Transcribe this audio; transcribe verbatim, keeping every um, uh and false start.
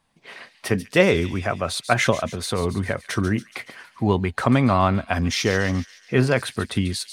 Today, we have a special episode. We have Tariq, who will be coming on and sharing his expertise